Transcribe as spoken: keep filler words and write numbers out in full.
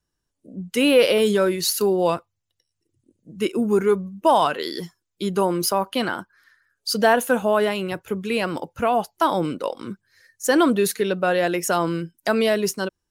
det är jag ju så det orubbar i, i de sakerna. Så därför har jag inga problem att prata om dem. Sen om du skulle börja liksom, ja men jag lyssnade